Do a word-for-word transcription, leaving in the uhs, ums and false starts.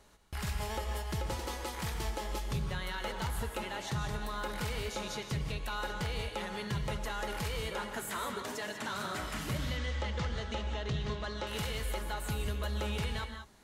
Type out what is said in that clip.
छाल मार के शीशे चक्के कार दे एवें नक चाड़ के रख सांभ चढ़ता मिलन ते डुल दी करीम बल्लिए सीधा सीन बल्लिए ना।